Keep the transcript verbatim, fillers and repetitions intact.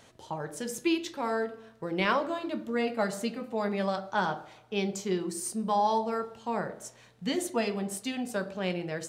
Parts of speech card. We're now going to break our secret formula up into smaller parts. This way, when students are planning their